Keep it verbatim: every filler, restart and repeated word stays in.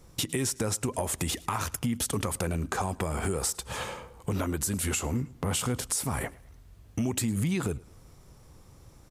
ist, dass du auf dich Acht gibst und auf deinen Körper hörst. Und damit sind wir schon bei Schritt zwei. Motiviere